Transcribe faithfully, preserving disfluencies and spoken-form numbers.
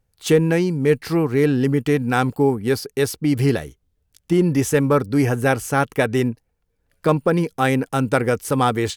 Chennai metro rail limited नामको यस एसपिभीलाई तिन December दुई हजार सातका दिन कम्पनी ऐनअन्तर्गत समावेश